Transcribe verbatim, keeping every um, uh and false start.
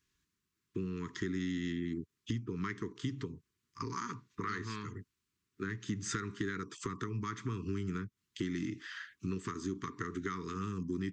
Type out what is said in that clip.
com aquele Keaton, Michael Keaton, lá atrás, uhum. cara, né? Que disseram que ele era foi até um Batman ruim, né? Que ele não fazia o papel de galã, bonito